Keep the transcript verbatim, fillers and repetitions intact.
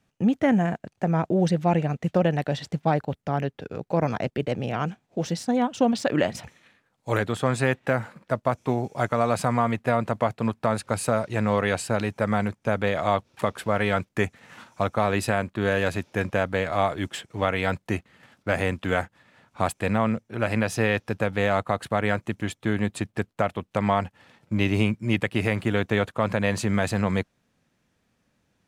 Miten tämä uusi variantti todennäköisesti vaikuttaa nyt koronaepidemiaan HUSissa ja Suomessa yleensä? Oletus on se, että tapahtuu aika lailla samaa, mitä on tapahtunut Tanskassa ja Norjassa. Eli tämä nyt tämä B A kaksi-variantti alkaa lisääntyä ja sitten tämä B A yksi-variantti vähentyä. Haasteena on lähinnä se, että tämä B A kaksi-variantti pystyy nyt sitten tartuttamaan niitäkin henkilöitä, jotka on tämän ensimmäisen omikron